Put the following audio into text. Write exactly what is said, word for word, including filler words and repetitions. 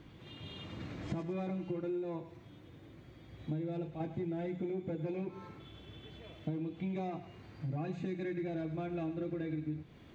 సభవరం కూడలిలో మరి వాళ్ళ పార్టీ నాయకులు పెద్దలు మరి ముఖ్యంగా రాజశేఖర రెడ్డి గారి అభిమానులు అందరూ కూడా ఇక్కడికి